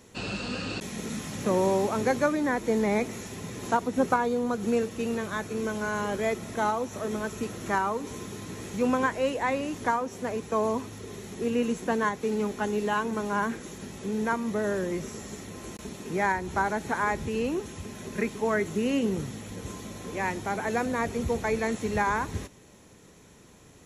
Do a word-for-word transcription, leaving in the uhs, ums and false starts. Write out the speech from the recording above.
So, ang gagawin natin next, tapos na tayong mag-milking ng ating mga red cows or mga sick cows. Yung mga A I cows na ito, ililista natin yung kanilang mga numbers. Yan, para sa ating recording. Yan, para alam natin kung kailan sila